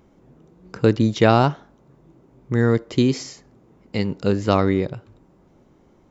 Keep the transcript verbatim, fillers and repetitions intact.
Kadijah Myrtis and Azaria